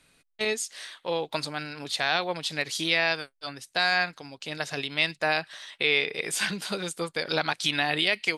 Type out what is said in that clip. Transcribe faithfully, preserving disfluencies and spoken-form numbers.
o consumen mucha agua, mucha energía, de dónde están, como quién las alimenta, eh, son todos estos, te- la maquinaria que